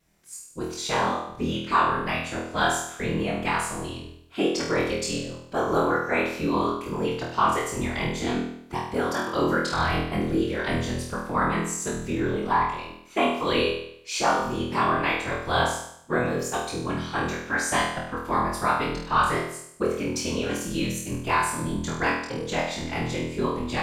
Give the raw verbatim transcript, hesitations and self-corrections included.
With Shell V-Power Nitro Plus Premium Gasoline. Hate to break it to you, but lower grade fuel can leave deposits in your engine that build up over time and leave your engine's performance severely lacking. Thankfully, Shell V-Power Nitro Plus removes up to one hundred percent of performance-robbing deposits with continuous use in gasoline direct injection engine fuel injection.